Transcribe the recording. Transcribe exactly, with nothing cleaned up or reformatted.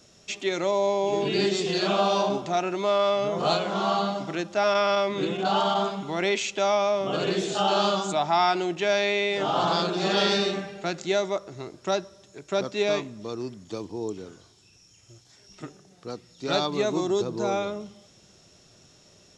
Yudhishthiro Dharma Vritam Varishta Sahanujay Pratyavaruddha